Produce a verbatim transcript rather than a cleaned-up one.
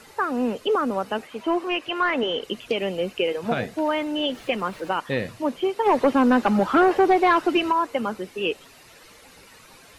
普段今の私調布駅前に来てるんですけれども、はい、公園に来てますが、ええ、もう小さいお子さんなんかもう半袖で遊び回ってますし、